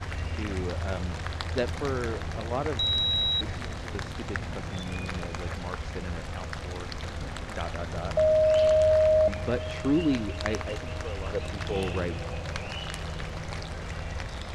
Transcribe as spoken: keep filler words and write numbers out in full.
to um, that for a lot of the, the stupid fucking meme of like Mark's been in an outdoor dot dot dot. But truly, I, I think for a lot of people, right?